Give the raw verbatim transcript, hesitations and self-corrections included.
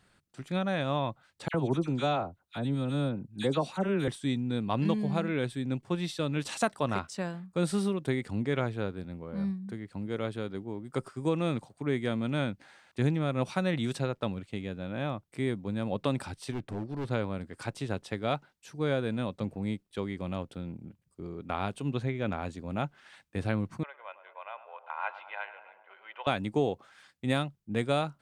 둘 중 하나 예요. 잘 모르든가 아니면은 내가 화를 낼 수 있는 맘 놓고 음. 화를 낼 수 있는 포지션을 찾았거나 그쵸. 그건 스스로 되게 경계를 하셔야 되는 거예요. 음. 되게 경계를 하셔야 되고 그러니까 그거는 거꾸로 얘기하면은 이제 흔히 말하는 "화낼 이유 찾았다." 뭐 이렇게 얘기하잖아요. 그게 뭐냐면 어떤 가치를 도구로 사용하는 그 가치 자체가 추구해야 되는 어떤 공익적이거나 어떤 그 나아 좀 더 세계가 나아지거나 내 삶을 풍요롭게 만들거나 뭐 나아지게 하려는 요 의도가 아니고 그냥 내가